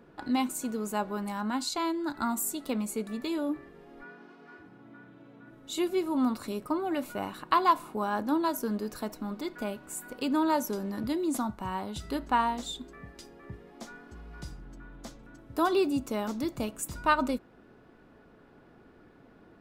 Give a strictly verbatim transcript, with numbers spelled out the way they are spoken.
Merci de vous abonner à ma chaîne ainsi qu'aimer cette vidéo. Je vais vous montrer comment le faire à la fois dans la zone de traitement de texte et dans la zone de mise en page de page. Dans l'éditeur de texte par défaut.